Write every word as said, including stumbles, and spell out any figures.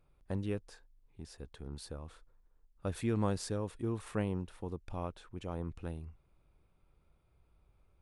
And yet, he said to himself, I feel myself ill-framed for the part which I am playing.